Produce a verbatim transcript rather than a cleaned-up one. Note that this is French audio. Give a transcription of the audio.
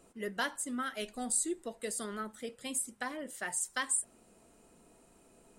Le bâtiment est conçu pour que son entrée principale fasse face